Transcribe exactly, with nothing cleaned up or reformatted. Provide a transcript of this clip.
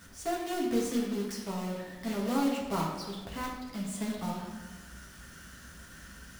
Several busy weeks followed, and a large box was packed and sent off.